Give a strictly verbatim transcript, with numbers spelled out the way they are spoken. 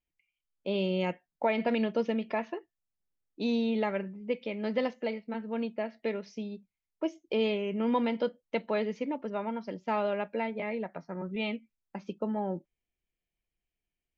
eh, a cuarenta minutos de mi casa. Y la verdad es de que no es de las playas más bonitas, pero sí, pues eh, en un momento te puedes decir, no, pues vámonos el sábado a la playa y la pasamos bien, así como